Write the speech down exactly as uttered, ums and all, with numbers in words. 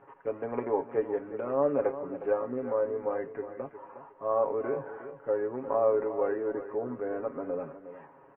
ഗ്രന്ഥങ്ങളിലും ഒക്കെ എല്ലാ നിലക്കും ജാമ്യമാന്യമായിട്ടുള്ള ആ ഒരു കഴിവും ആ ഒരു വഴിയൊരുക്കവും വേണം എന്നതാണ്.